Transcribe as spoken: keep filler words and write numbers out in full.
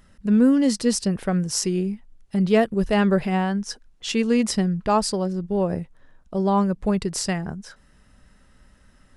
The moon is distant from the sea, and yet with amber hands she leads him, docile as a boy, along appointed sands.